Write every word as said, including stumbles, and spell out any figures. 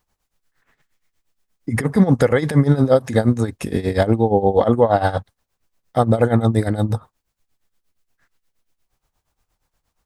Y creo que Monterrey también andaba tirando de que algo, algo a, a andar ganando y ganando.